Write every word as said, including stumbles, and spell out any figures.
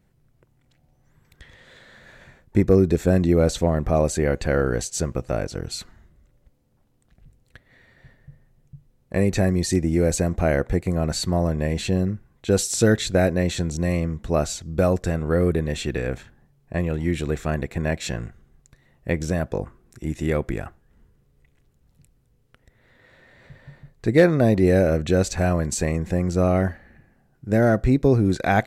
People who defend U S foreign policy are terrorist sympathizers. Anytime you see the U S empire picking on a smaller nation, just search that nation's name plus Belt and Road Initiative, and you'll usually find a connection. Example, Ethiopia. To get an idea of just how insane things are, there are people whose actual